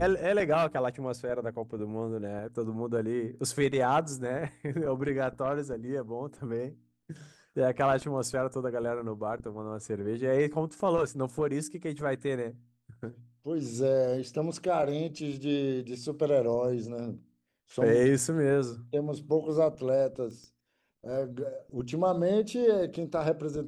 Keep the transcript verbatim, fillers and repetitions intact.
É, é legal aquela atmosfera da Copa do Mundo, né? Todo mundo ali, os feriados, né? Obrigatórios ali, é bom também. É aquela atmosfera, toda a galera no bar tomando uma cerveja. E aí, como tu falou, se não for isso, o que que a gente vai ter, né? Pois é, estamos carentes de, de super-heróis, né? É Somos, isso mesmo. temos poucos atletas. É, g- ultimamente, é, quem está representando